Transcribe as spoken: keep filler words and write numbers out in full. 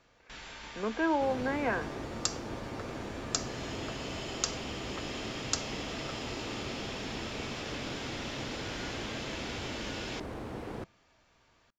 Ну ты умная.